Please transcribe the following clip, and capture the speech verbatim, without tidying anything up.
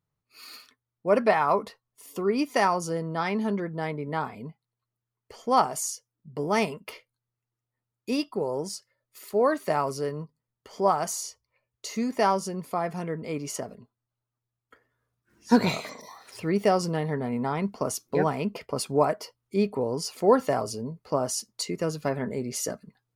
What about three thousand nine hundred ninety-nine plus blank equals four thousand plus two thousand five hundred eighty-seven? Okay. So, three thousand nine hundred ninety-nine plus blank yep. plus what equals four thousand plus two thousand five hundred eighty-seven?